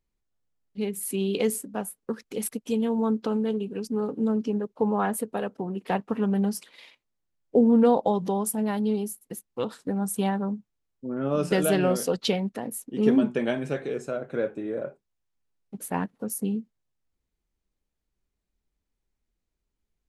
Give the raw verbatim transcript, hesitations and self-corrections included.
Eh, Sí, es, bas- uf, es que tiene un montón de libros, no, no entiendo cómo hace para publicar por lo menos uno o dos al año y es, es uf, demasiado, Uno o dos al desde año los ochentas. y que Mm, mantengan esa, esa creatividad. exacto, sí.